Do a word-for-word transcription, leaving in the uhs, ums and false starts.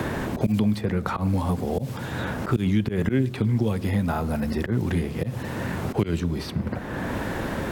공동체를 강화하고 그 유대를 견고하게 해 나아가는지를 우리에게 보여주고 있습니다.